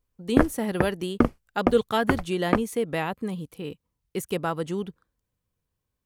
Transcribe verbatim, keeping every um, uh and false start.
دین سہروردی عبد القادر جیلانی سے بیعت نہیں تھے اس کے باوجود